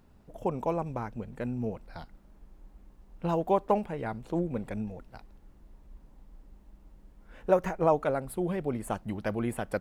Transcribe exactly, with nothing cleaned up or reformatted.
คนก็ลำบากเหมือนกันหมดอะเราก็ต้องพยายามสู้เหมือนกันหมดอะเราเรากำลังสู้ให้บริษัทอยู่แต่บริษัทจะ